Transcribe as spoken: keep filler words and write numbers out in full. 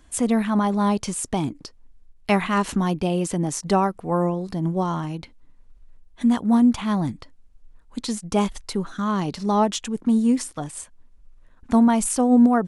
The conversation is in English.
Consider how my light is spent, ere half my days in this dark world and wide, and that one talent, which is death to hide, lodged with me useless, though my soul more